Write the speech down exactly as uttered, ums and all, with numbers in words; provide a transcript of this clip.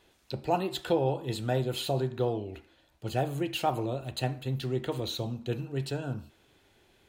The planet's core is made of solid gold, but every traveller attempting to recover some didn't return.